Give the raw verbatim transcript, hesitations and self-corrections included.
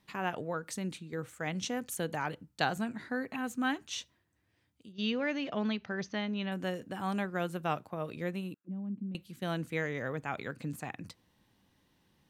how that works into your friendship so that it doesn't hurt as much. You are the only person, you know, the, the Eleanor Roosevelt quote, you're the, no one can make you feel inferior without your consent.